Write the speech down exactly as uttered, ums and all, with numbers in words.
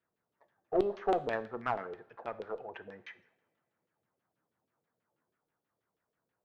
All four men were married at the time of her ordination.